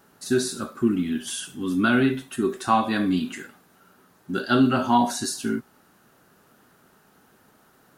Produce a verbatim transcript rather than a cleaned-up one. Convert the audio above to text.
Narcissus Apuleius was married to Octavia Major, the elder half-sister